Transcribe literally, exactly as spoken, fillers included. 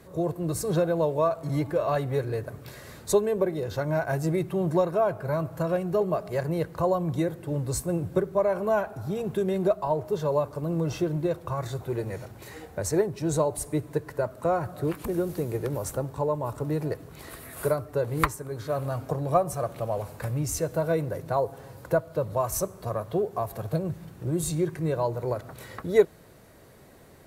Қорытындысын жариялауға екі ай беріледі. Сонымен бірге жаңа әдеби туындыларға грант тағайындалмақ, яғни қаламгер туындысының бір парағына ең төменгі алты жалақының мөлшерінде қаржы төленеді. Мәселен, жүз алпыс беттік кітапқа төрт миллион теңгеден астам қаламақы беріледі. Грантты министрлік жанынан құрылған сараптамалық комиссия тағайындайды, ал кітапты басып тарату автордың өз еркіне қалдырылады.